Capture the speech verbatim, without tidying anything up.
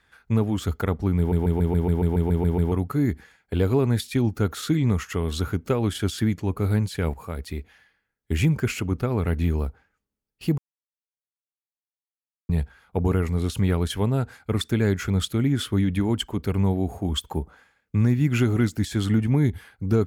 На вусах краплини руки лягла на стіл так сильно, що захиталося світло каганця в хаті. Жінка щебетала, раділа. Хіба обережно засміялась вона, розстеляючи на столі свою дівоцьку тернову хустку. Не вік же гризтися з людьми, да